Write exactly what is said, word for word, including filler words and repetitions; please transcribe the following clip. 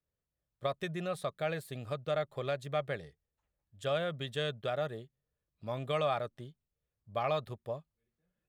ପ୍ରତିଦିନ ସକାଳେ ସିଂହଦ୍ୱାର ଖୋଲାଯିବାବେଳେ ଜୟ ବିଜୟ ଦ୍ୱାରରେ ମଙ୍ଗଳ ଆରତୀ, ବାଳଧୂପ